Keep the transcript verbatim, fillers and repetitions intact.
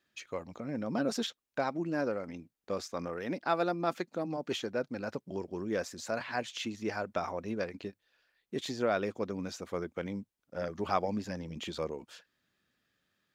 چیکار میکنه اینا. من راستش قبول ندارم این داستانا رو. یعنی اولا من فکر کنم ما به شدت ملت قرقرویی هستیم، سر هر چیزی هر بهانه‌ای برای اینکه یه چیزی رو علیه خودمون استفاده کنیم رو هوا میزنیم این چیزا رو.